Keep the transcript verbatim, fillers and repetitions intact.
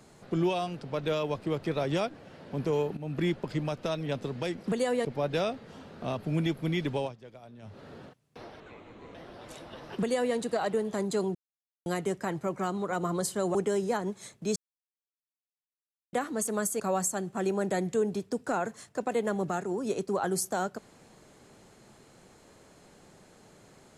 Peluang kepada wakil-wakil rakyat untuk memberi perkhidmatan yang terbaik beliau yang... kepada uh, pengundi-pengundi di bawah jagaannya. Beliau yang juga Adun Tanjung mengadakan program Ramah Mesra Muda Yan di dah masing-masing kawasan Parlimen dan Dun ditukar kepada nama baru iaitu Alustar.